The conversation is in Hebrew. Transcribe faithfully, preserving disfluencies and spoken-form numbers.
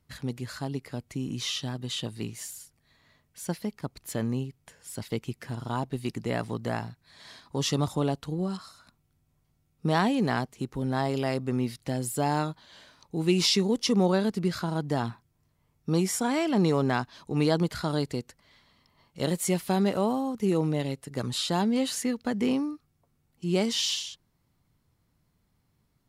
איך מגיחה לקראתי אישה בשביס, ספק קפצנית, ספק יקרה בבגדי עבודה, או שמחולת רוח. מאין את היא פונה אליי במבטא זר, ובישירות שמוררת בי חרדה. מישראל אני עונה, ומיד מתחרטת. ארץ יפה מאוד, היא אומרת, גם שם יש סרפדים? יש.